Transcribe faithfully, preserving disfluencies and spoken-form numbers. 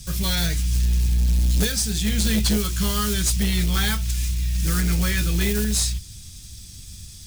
Flag. This is usually to a car that's being lapped. They're in the way of the leaders.